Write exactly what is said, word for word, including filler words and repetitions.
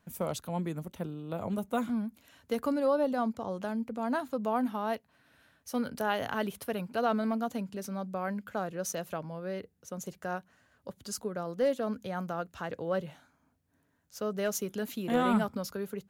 før skal man begynne å fortelle om dette? Mm. Det kommer også veldig an på alderen til barnet, for barn har, sånn, det er litt forenklet da, men man kan tenke litt sånn at barn klarer å se fremover sånn cirka opp til skolealder, sånn en dag per år. Så det å si til en fireåring ja. At nå skal vi flytte